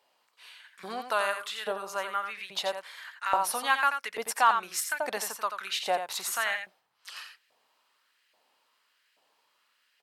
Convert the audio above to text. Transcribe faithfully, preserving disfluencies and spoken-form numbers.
Hmm, to je určitě zajímavý výčet. A jsou nějaká typická místa, kde se to klíště přisaje?